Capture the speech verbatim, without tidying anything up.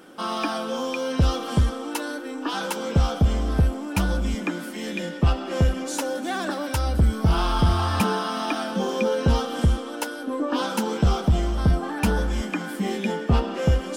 I will love you, I will love you, I will give you feeling, baby. So girl, I will love you, I will love you, I will love you, I will give you feeling, baby.